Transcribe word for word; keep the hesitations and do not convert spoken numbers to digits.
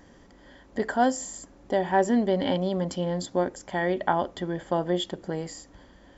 because there hasn't been any maintenance works carried out to refurbish the place